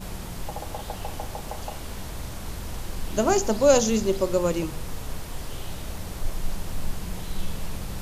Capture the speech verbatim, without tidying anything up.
Давай с тобой о жизни поговорим.